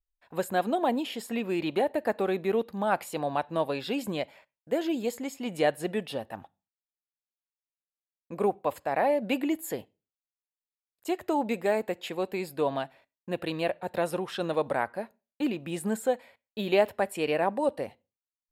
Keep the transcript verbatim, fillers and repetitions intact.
В основном они счастливые ребята, которые берут максимум от новой жизни, даже если следят за бюджетом. Группа вторая – беглецы. Те, кто убегает от чего-то из дома, например, от разрушенного брака или бизнеса, или от потери работы.